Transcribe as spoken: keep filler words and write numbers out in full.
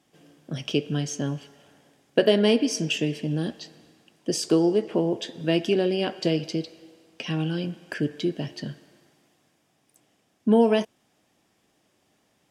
I kid myself, but there may be some truth in that. The school report, regularly updated, Caroline could do better. More